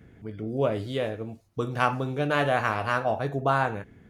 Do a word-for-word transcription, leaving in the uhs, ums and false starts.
ไม่รู้ไอ้เหี้ยมึงทำมึงก็น่าจะหาทางออกให้กูบ้างอ่ะ